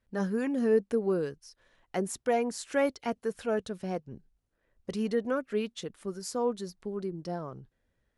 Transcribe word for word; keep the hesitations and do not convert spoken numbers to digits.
Nahum heard the words and sprang straight at the throat of Haddon, but he did not reach it, for the soldiers pulled him down.